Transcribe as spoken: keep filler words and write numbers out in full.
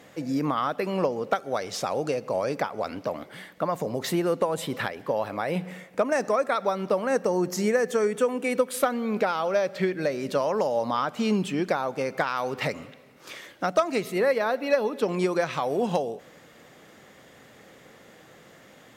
以馬丁路德為首嘅改革運動，咁啊馮牧師都多次提過，係咪？咁咧改革運動咧導致咧最終基督新教咧脫離咗羅馬天主教嘅教廷。嗱，當其時咧有一啲咧好重要嘅口號。